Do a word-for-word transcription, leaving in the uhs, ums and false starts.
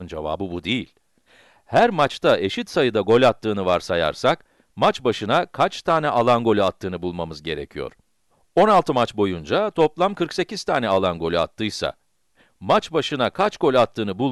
Cevabı bu değil. Her maçta eşit sayıda gol attığını varsayarsak, maç başına kaç tane alan golü attığını bulmamız gerekiyor. on altı maç boyunca toplam kırk sekiz tane alan golü attıysa, maç başına kaç gol attığını bulmamız